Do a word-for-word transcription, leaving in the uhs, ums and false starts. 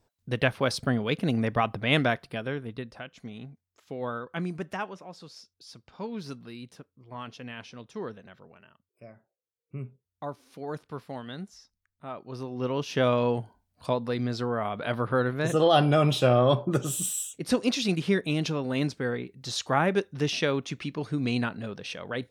the Deaf West Spring Awakening, they brought the band back together. They did Touch Me for, I mean, but that was also s- supposedly to launch a national tour that never went out. Yeah. Hmm. Our fourth performance uh, was a little show called Les Miserables. Ever heard of it? It's a little unknown show. It's so interesting to hear Angela Lansbury describe the show to people who may not know the show, right?